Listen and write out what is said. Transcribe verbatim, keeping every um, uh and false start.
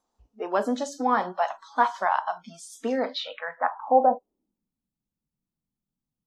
it wasn't just one, but a plethora of these spirit shakers that pulled us